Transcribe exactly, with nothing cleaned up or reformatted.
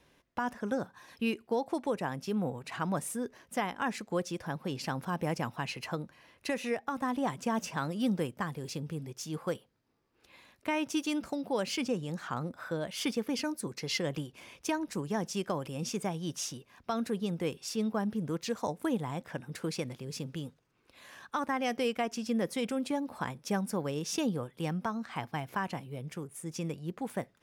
巴特勒与国库部长吉姆·查莫斯在二十国集团会议上发表讲话时称，这是澳大利亚加强应对大流行病的机会。该基金通过世界银行和世界卫生组织设立，将主要机构联系在一起，帮助应对新冠病毒之后未来可能出现的流行病。澳大利亚对该基金的最终捐款将作为现有联邦海外发展援助资金的一部分，